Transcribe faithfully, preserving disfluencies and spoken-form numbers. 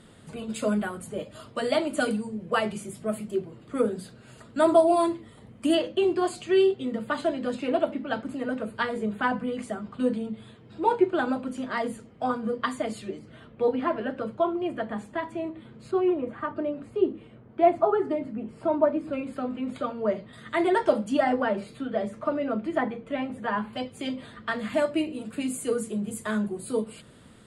being churned out there. But let me tell you why this is profitable. Pros. Number one, the industry, in the fashion industry, a lot of people are putting a lot of eyes in fabrics and clothing. More people are not putting eyes on the accessories, but we have a lot of companies that are starting. Sewing is happening. See, there's always going to be somebody sewing something somewhere, and a lot of D I Ys too that is coming up. These are the trends that are affecting and helping increase sales in this angle. So